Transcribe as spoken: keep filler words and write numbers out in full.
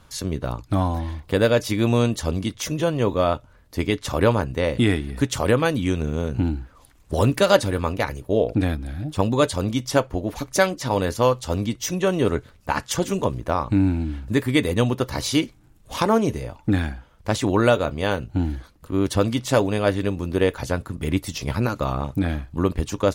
씁니다. 어. 게다가 지금은 전기 충전료가 되게 저렴한데 예, 예. 그 저렴한 이유는 음. 원가가 저렴한 게 아니고 네네. 정부가 전기차 보급 확장 차원에서 전기 충전료를 낮춰준 겁니다. 음. 근데 그게 내년부터 다시 환원이 돼요. 네. 다시 올라가면 음. 그 전기차 운행하시는 분들의 가장 큰 메리트 중에 하나가 네. 물론 배출가스